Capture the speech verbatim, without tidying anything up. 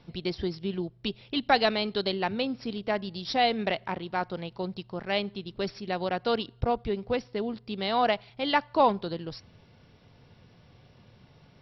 dei suoi sviluppi, il pagamento della mensilità di dicembre, arrivato nei conti correnti di questi lavoratori proprio in queste ultime ore, e l'acconto dello Stato